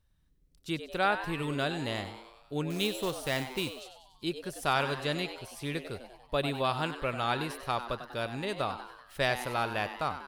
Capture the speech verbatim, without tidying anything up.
चित्रा थिरुन्नल ने उन्नी सौ सैंती च इक सार्वजनिक सिड़क परिवहन प्रणाली स्थापत करने दा फैसला लैता।